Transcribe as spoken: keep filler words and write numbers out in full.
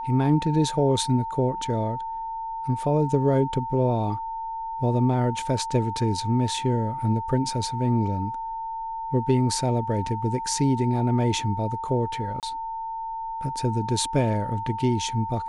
He mounted his horse in the courtyard, and followed the road to Blois, while the marriage festivities of Monsieur and the Princess of England were being celebrated with exceeding animation by the courtiers, but to the despair of De Guiche and Buckingham.